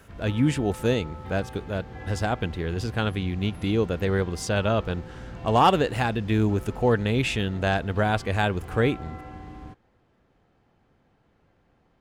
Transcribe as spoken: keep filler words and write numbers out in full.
a usual thing that's that has happened here. This is kind of a unique deal that they were able to set up, and a lot of it had to do with the coordination that Nebraska had with Creighton.